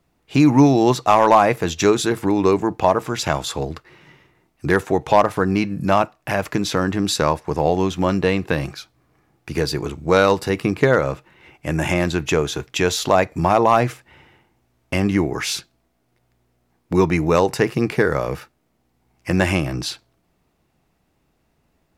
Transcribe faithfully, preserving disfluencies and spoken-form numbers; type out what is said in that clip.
He rules our life as Joseph ruled over Potiphar's household. And therefore, Potiphar need not have concerned himself with all those mundane things, because it was well taken care of in the hands of Joseph, just like my life and yours will be well taken care of in the hands